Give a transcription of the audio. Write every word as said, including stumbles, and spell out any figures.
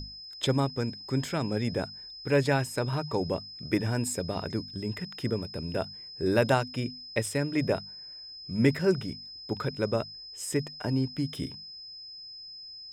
ꯆꯃꯥꯄꯟ ꯀꯨꯟꯊ꯭ꯔꯥ ꯃꯔꯤꯗ ꯄ꯭ꯔꯖꯥ ꯁꯚꯥ ꯀꯧꯕ ꯕꯤꯙꯥꯟ ꯁꯚꯥ ꯑꯗꯨ ꯂꯤꯡꯈꯠꯈꯤꯕ ꯃꯇꯝꯗ ꯂꯗꯥꯈꯀꯤ ꯑꯦꯁꯦꯝꯕ꯭ꯂꯤꯗ ꯃꯤꯈꯜꯒꯤ ꯄꯨꯈꯠꯂꯕ ꯁꯤꯠ ꯑꯅꯤ ꯄꯤꯈꯤ꯫